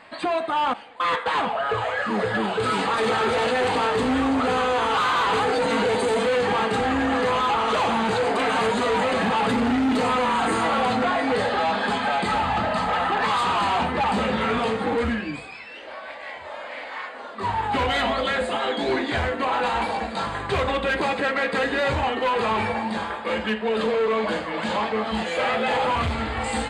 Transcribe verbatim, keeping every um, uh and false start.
Chota, mata. Ay, ay, ay, madura. Yo mejor le salgo huyendo a la. Yo no tengo a que me esté llevando la. veinticuatro horas de mi sangre se levantan.